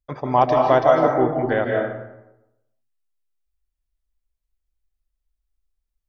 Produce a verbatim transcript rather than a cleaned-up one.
Informatik weiter angeboten werden.